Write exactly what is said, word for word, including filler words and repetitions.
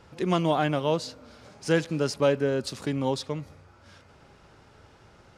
Immer nur einer raus. Selten, dass beide zufrieden rauskommen.